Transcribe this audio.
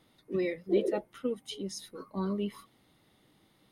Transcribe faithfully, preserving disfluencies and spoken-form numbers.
were later proved useful only for